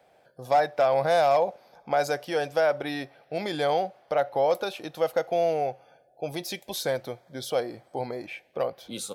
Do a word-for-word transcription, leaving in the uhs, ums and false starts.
vai estar um real, mas aqui ó, a gente vai abrir um milhão para cotas e tu vai ficar com, com vinte e cinco por cento disso aí por mês. Pronto. Isso.